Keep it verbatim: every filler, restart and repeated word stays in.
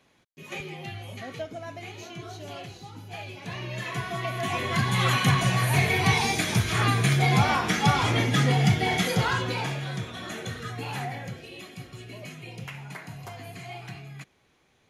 Eu tô com labirintite hoje.